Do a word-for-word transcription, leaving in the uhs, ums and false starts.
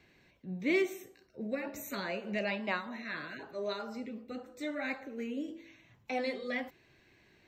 This website that I now have allows you to book directly, and it lets